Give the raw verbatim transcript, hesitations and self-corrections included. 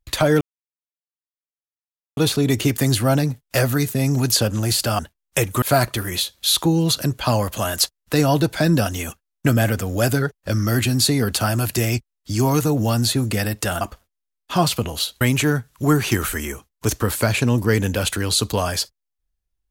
tirelessly to keep things running, everything would suddenly stop. At factories, schools, and power plants, they all depend on you. No matter the weather, emergency, or time of day, you're the ones who get it done. Hospitals, Ranger, we're here for you with professional-grade industrial supplies.